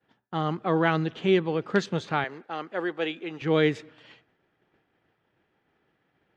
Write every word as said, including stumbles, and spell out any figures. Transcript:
um, around the table at Christmas time. Um, everybody enjoys